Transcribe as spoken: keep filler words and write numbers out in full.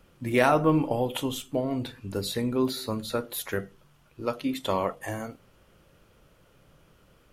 The album also spawned the singles "Sunset Strip", "Lucky Star" and "".